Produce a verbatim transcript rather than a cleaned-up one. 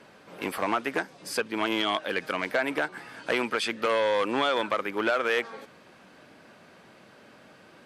Informática, séptimo año electromecánica. Hay un proyecto nuevo en particular de